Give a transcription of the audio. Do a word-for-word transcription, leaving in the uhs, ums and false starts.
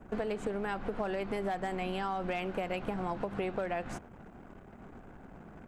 पहले शुरू में आपके फॉलो इतने ज़्यादा नहीं है और ब्रांड कह रहा है कि हम आपको फ्री प्रोडक्ट्स